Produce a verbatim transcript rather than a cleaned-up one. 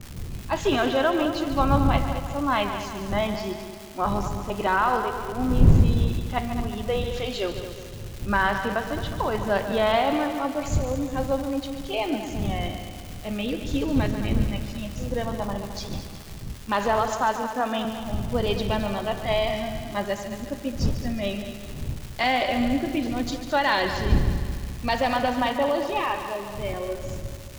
Assim, eu geralmente vou nas mais tradicionais, assim, né? De um arroz integral, legumes e carne moída e feijão. Mas tem bastante coisa. E é uma, uma porção razoavelmente pequena, assim, é, é meio quilo mais ou menos, né? quinhentos gramas da marmitinha. Mas elas fazem também com purê de banana da terra, mas essa eu nunca pedi também. É, eu nunca pedi, não tive coragem. Mas é uma das mais elogiadas delas.